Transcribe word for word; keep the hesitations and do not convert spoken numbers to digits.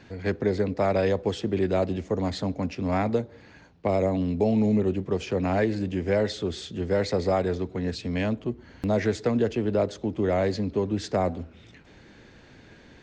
representar aí a possibilidade de formação continuada para um bom número de profissionais de diversos, diversas áreas do conhecimento na gestão de atividades culturais em todo o Estado.